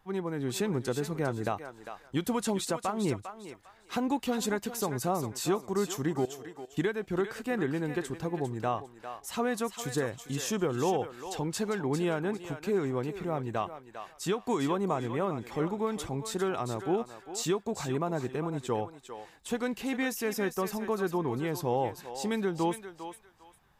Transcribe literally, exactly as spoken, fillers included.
분이 보내주신 문자들 소개합니다. 유튜브 청취자 빵님, 한국 현실의 특성상 지역구를 줄이고 비례대표를 크게 늘리는 게 좋다고 봅니다. 사회적 주제, 이슈별로 정책을 논의하는 국회의원이 필요합니다. 지역구 의원이 많으면 결국은 정치를 안 하고 지역구 관리만 하기 때문이죠. 최근 케이비에스에서 했던 선거제도 논의에서 시민들도